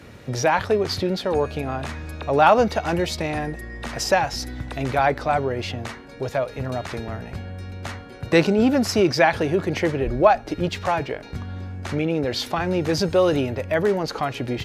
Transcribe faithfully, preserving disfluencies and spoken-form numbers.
exactly what students are working on, allow them to understand, assess, and guide collaboration without interrupting learning. They can even see exactly who contributed what to each project, meaning there's finally visibility into everyone's contribution